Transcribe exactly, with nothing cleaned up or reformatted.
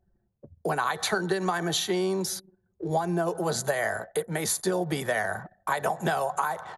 When I turned in my machines, OneNote was there. It may still be there. I don't know. I,